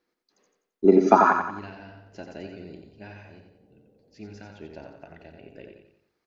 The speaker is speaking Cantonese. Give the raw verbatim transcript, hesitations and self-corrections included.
你哋快啲啦，侄仔佢哋而家喺尖沙咀站等緊你哋